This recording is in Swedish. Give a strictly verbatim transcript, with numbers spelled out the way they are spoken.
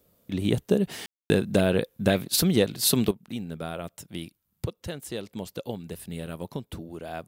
möjligheter där, där, som, gäll, som då innebär att vi potentiellt måste omdefiniera vad kontor är,